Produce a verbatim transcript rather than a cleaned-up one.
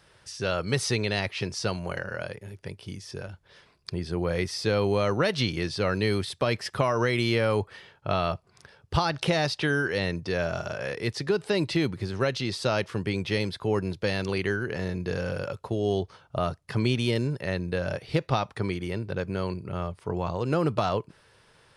He's uh, missing in action somewhere. I, I think he's uh, he's away. So uh, Reggie is our new Spike's Car Radio uh, podcaster, and uh, it's a good thing, too, because Reggie, aside from being James Corden's band leader and uh, a cool uh, comedian and uh, hip-hop comedian that I've known uh, for a while, known about,